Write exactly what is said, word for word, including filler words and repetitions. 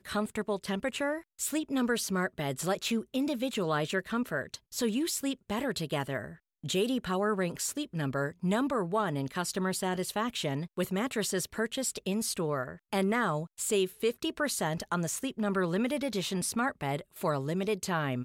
Comfortable temperature? Sleep Number Smart Beds let you individualize your comfort, so you sleep better together. J D Power ranks Sleep Number number one in customer satisfaction with mattresses purchased in-store. And now, save fifty percent on the Sleep Number Limited Edition Smart Bed for a limited time.